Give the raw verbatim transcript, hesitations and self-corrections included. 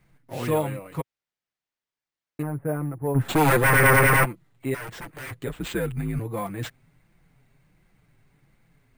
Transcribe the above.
Oj, som oj, oj. kom sen på fyra Ericsson ökar försäljningen organiskt.